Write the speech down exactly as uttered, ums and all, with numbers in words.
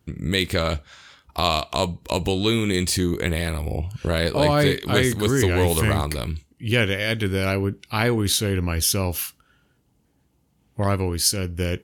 make a uh, a a balloon into an animal, right? Like oh, I, the, with, I agree. with the world think, around them. Yeah. To add to that, I would I always say to myself, or I've always said that